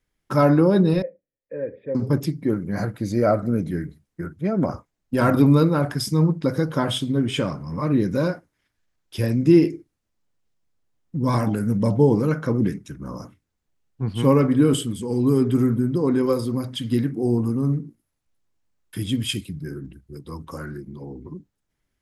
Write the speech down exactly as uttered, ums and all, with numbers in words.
Corleone evet, sempatik görünüyor. Herkese yardım ediyor gibi görünüyor ama yardımların arkasında mutlaka karşılığında bir şey alma var ya da kendi varlığını baba olarak kabul ettirme var. Hı hı. Sonra biliyorsunuz oğlu öldürüldüğünde o levazımatçı gelip oğlunun feci bir şekilde öldürüyor. Don Corleone'nin oğlu.